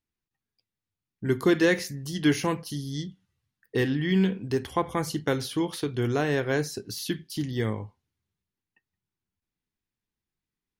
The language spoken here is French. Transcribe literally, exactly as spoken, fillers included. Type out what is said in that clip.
Le codex dit de Chantilly est l'une des trois principales sources de l'Ares Subtilior.